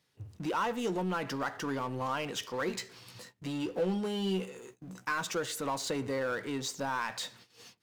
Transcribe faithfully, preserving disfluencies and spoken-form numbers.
The Ivy alumni directory online is great. The only asterisk that I'll say there is that